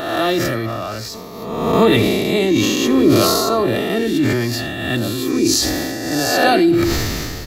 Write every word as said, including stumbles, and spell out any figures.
ice cream, candy, chewing gum, soda, energy drinks, and sweets. In a study